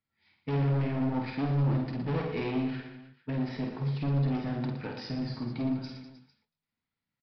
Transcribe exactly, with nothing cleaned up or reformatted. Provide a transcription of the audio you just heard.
El homeomorfismo entre B e I F puede ser construido utilizando fracciones continuas.